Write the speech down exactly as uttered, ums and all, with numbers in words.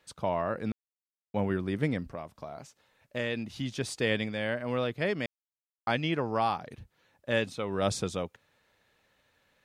car in the, when we were leaving improv class, and he's just standing there, and we're like, hey, man, I need a ride. And so Russ says, okay.